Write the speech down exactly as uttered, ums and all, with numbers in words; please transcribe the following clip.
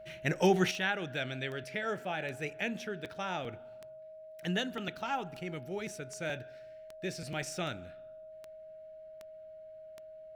and overshadowed them, and they were terrified as they entered the cloud. And then from the cloud came a voice that said, "This is my son,